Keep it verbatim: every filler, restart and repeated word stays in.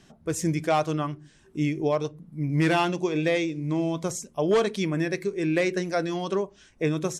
para o sindicato não e agora mirando com a lei notas agora que maneira que a lei tem cada outro e notas